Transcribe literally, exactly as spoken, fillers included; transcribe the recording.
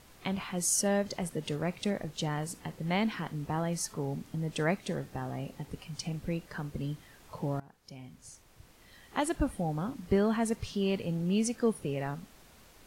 and has served as the director of jazz at the Manhattan Ballet School and the director of ballet at the contemporary company Cora Dance. As a performer, Bill has appeared in musical theatre